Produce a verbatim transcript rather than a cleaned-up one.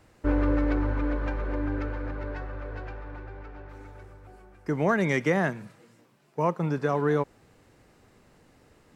Good morning again. Welcome to Del Rio.